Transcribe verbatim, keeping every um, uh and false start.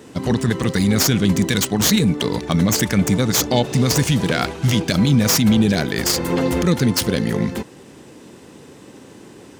Aporte de proteínas del veintitrés por ciento, además de cantidades óptimas de fibra, vitaminas y minerales. Protemix Premium.